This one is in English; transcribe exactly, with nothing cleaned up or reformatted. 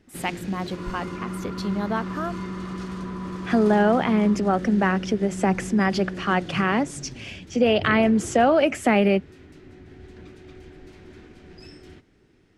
sexmagicpodcast at gmail dot com. Hello and welcome back to the Sex Magic Podcast. Today I am so excited